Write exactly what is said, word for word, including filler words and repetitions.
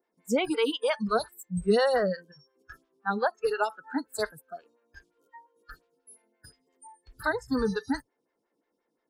Diggity, it looks good. Now let's get it off the print surface plate. First, remove the print